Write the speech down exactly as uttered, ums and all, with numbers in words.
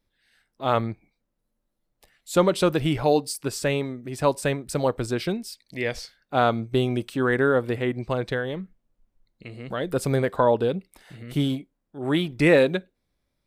Um, so much so that he holds the same, he's held same similar positions. Yes. Um, being the curator of the Hayden Planetarium. Mm-hmm. Right? That's something that Carl did. Mm-hmm. He redid